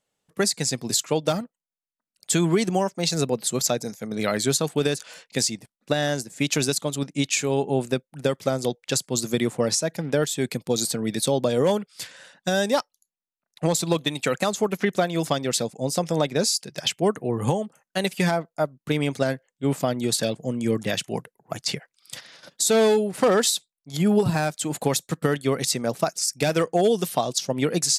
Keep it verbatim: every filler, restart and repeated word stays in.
you can simply scroll down to read more information about this website and familiarize yourself with it. You can see the plans, the features that comes with each of the, their plans. I'll just pause the video for a second there so you can pause it and read it all by your own. And yeah, once you logged into your account for the free plan, you'll find yourself on something like this, the dashboard or home. And if you have a premium plan, you'll find yourself on your dashboard right here. So first, you will have to, of course, prepare your H T M L files. Gather all the files from your existing